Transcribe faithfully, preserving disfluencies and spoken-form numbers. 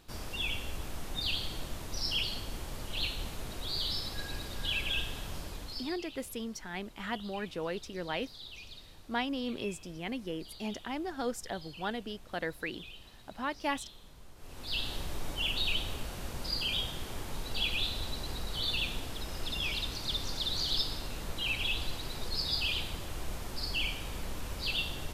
and at the same time add more joy to your life? My name is Deanna Yates, and I'm the host of Wanna Be Clutter Free, a podcast